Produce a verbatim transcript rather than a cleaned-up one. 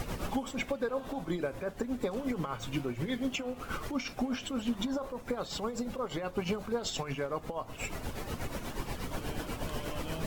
Cursos poderão cobrir até trinta e um de março de dois mil e vinte e um os custos de desapropriações em projetos de ampliações de aeroportos.